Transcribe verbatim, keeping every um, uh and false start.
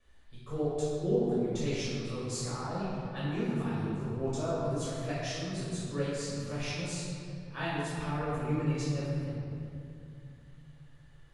He caught all the mutations of the sky and knew the value of the water with its reflections, its grace and freshness, and its power of illuminating everything.